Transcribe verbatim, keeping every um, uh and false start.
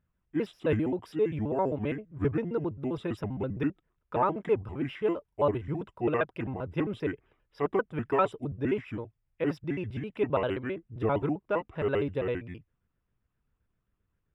इस सहयोग से युवाओं में विभिन्न मुद्दों से संबंधित काम के भविष्य और यूथ कोलैब के माध्यम से सतत विकास उद्देश्यों एस डी जी के बारे में जागरूकता फैलाई जाएगी।